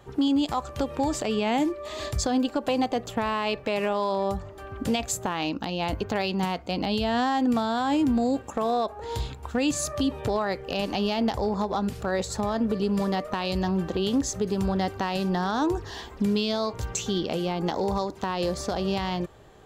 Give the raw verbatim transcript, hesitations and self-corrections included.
mini octopus. Ayan. So, hindi ko pa yung natatry, pero next time, ayan, itry natin. Ayan, may mukrop, crispy pork, and ayan, nauhaw ang person. Bili muna tayo ng drinks, bili muna tayo ng milk tea. Ayan, nauhaw tayo. So, ayan.